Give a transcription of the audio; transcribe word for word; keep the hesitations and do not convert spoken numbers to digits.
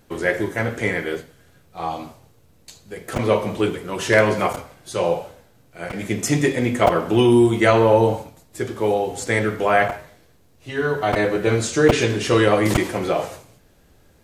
exactly what kind of paint it is. Um, it comes out completely, no shadows, nothing. So, uh, and you can tint it any color, blue, yellow, typical standard black. Here I have a demonstration to show you how easy it comes out.